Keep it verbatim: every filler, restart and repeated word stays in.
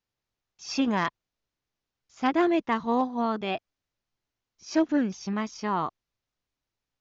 市が定めた方法で処分しましょう。